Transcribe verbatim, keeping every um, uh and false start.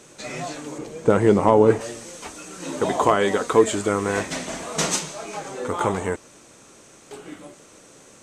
Down here in the hallway. Gotta be quiet, you got coaches down there. Gonna come in here.